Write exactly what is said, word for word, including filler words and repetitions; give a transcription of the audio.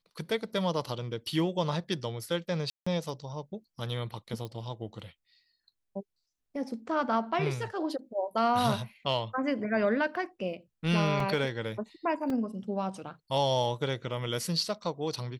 그때그때마다 다른데 비 오거나 햇빛 너무 셀 때는 실내에서도 하고 아니면 밖에서도 하고 그래. 어, 야, 좋다. 나 빨리 음, 시작하고 싶어. 나 어, 아직 내가 연락할게. 음, 나 그래, 그래. 신발 사는 거 좀 도와주라. 어, 그래. 그러면 레슨 시작하고 장비